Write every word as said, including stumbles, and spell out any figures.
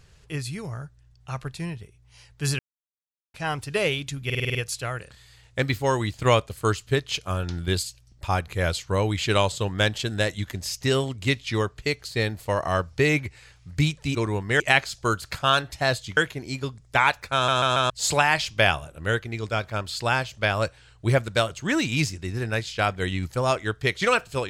is your opportunity. Visit dot com today to get, get started. And before we throw out the first pitch on this podcast row, we should also mention that you can still get your picks in for our big Beat the Go to American Experts contest. American Eagle dot com slash ballot. American Eagle dot com slash ballot. We have the ballots really easy. They did a nice job there. You fill out your picks. You don't have to fill out